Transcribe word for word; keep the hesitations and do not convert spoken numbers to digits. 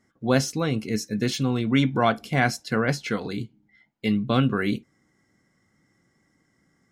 Westlink is additionally rebroadcast terrestrially in Bunbury